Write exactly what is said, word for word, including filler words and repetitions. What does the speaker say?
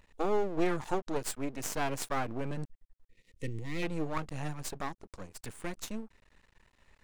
Oh, we're hopeless, we dissatisfied women. Then why do you want to have us about the place? To fret you?